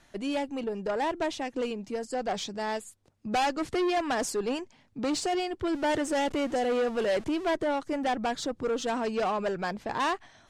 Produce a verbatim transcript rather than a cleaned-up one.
یک میلیون دلار به شکل امتیاز داده شده است. با گفته مسئولین بیشتر این پول به رضایت اداره ولایتی و دقیقاً در بخش پروژه های عامل منفعه